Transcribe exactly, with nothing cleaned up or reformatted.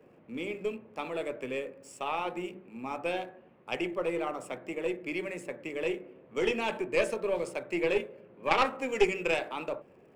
மீண்டும் தமிழகத்திலே சாதி மத அடிப்படையிலான சக்திகளை, பிரிவினை சக்திகளை, வெளிநாட்டு தேச துரோக சக்திகளை வளர்த்து விடுகின்ற அந்த